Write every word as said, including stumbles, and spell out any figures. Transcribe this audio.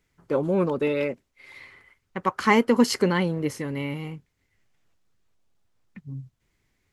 って思うので、やっぱ変えてほしくないんですよね。うん